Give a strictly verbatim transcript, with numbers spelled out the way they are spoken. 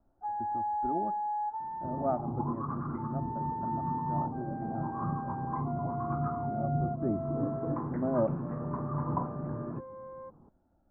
förstå språk och även på ett mer förfinat sätt kan matcha odlingar. Ja, precis.